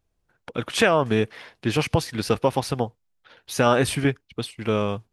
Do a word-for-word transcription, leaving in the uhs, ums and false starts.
Elle coûte cher, hein, mais les gens, je pense qu'ils le savent pas forcément. C'est un S U V. Je sais pas si tu l'as.